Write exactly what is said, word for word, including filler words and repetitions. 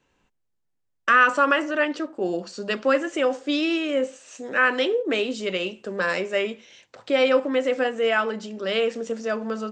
Ah, só mais durante o curso. Depois, assim, eu fiz, ah, nem um mês direito, mas aí, porque aí eu comecei a fazer aula de inglês, comecei a fazer algumas